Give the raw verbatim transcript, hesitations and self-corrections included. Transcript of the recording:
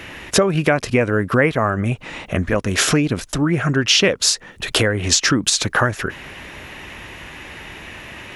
So he got together a great army and built a fleet of three hundred ships to carry his troops to Carthage.